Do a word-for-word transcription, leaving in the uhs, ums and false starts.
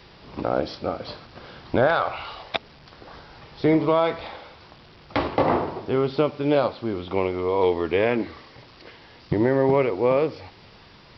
Nice, nice. Now, seems like there was something else we was going to go over, Dad. You remember what it was?